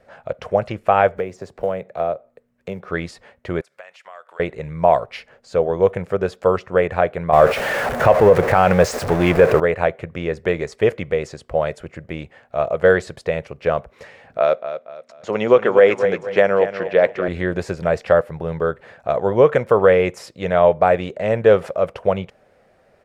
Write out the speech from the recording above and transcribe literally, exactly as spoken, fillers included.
a twenty-five basis point uh, increase to its benchmark rate in March. So we're looking for this first rate hike in March. A couple of economists believe that the rate hike could be as big as fifty basis points, which would be uh, a very substantial jump. Uh, uh, uh, so when you look at rates and the general trajectory here, this is a nice chart from Bloomberg. Uh, we're looking for rates, you know, by the end of, of twenty twenty.